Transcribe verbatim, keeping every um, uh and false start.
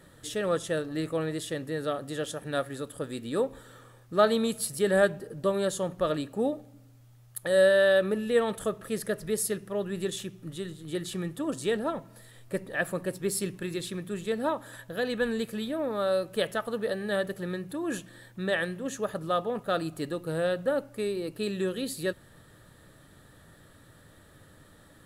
وهادشي اللي كولونيزيشن ديجا شرحناها في لي زوطخ فيديو. لا ليميت ديال هاد دوميناسيون باغ لي كو آه ملي لونتربريز كتبيسي البرودوي ديال شي ديال شي منتوج ديالها كت عفوا كتبيسي البري ديال شي منتوج ديالها، غالبا لي كليون آه كيعتقدوا بان هذاك المنتوج ما عندوش واحد لا بون كاليتي، دوك هذا كاين لو ريسك ديال